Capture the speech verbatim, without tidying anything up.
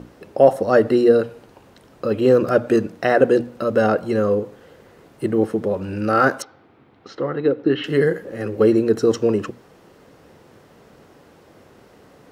awful idea. Again, I've been adamant about, you know, indoor football not starting up this year and waiting until twenty twenty.